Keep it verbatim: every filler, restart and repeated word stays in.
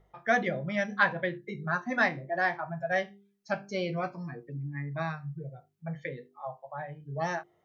ก็เดี๋ยวไม่งั้นอาจจะไปติดมาร์คให้ใหม่เลยก็ได้ครับมันจะได้ชัดเจนว่าตรงไหนเป็นยังไงบ้างเผื่อแบบมันเฟดออกไปหรือว่า